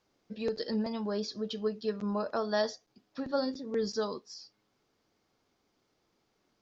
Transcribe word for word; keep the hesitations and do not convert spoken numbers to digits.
Built in many ways which will give more or less equivalent results.